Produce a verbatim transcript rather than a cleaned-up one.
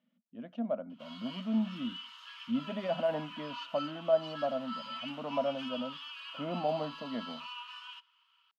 이렇게 말합니다. 누구든지 이들에게 하나님께 설만히 말하는 자는, 함부로 말하는 자는 그 몸을 쪼개고